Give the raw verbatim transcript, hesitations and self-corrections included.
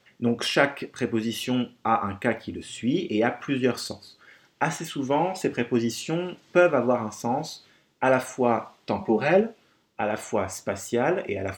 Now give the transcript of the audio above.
Donc chaque préposition a un cas qui le suit et a plusieurs sens. Assez souvent, ces prépositions peuvent avoir un sens à la fois temporel, à la fois spatial et à la